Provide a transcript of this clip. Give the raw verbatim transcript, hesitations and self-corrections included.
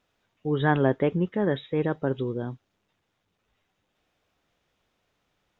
Usant la tècnica de cera perduda.